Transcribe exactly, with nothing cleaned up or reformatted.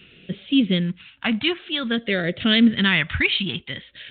the season, I do feel that there are times, and I appreciate this,